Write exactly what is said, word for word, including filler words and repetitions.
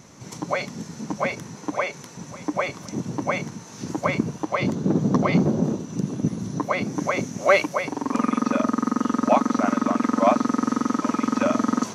wait, wait, wait, wait, wait, wait, wait, wait, wait, wait, wait, wait.